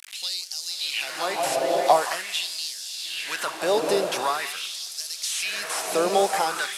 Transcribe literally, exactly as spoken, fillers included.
Play L E D headlights are engineered with a built-in driver that exceeds thermal conductivity.